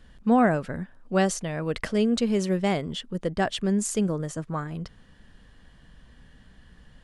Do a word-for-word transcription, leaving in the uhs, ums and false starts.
Moreover, Wessner would cling to his revenge with the Dutchman's singleness of mind.